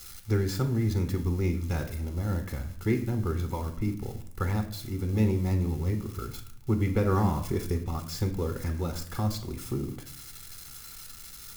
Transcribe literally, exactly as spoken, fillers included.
There is some reason to believe that in America, great numbers of our people, perhaps even many manual laborers, would be better off if they bought simpler and less costly food.